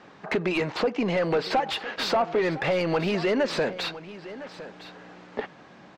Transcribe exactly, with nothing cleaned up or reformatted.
could be inflicting him with such suffering and pain when he's innocent.